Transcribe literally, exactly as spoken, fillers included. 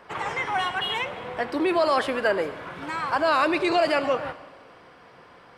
তুমি বলো অসুবিধা নেই। না আমি কি করে জানবো?